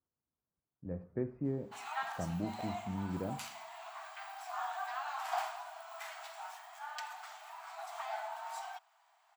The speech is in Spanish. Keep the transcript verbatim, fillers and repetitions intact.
La especie Sambucus nigra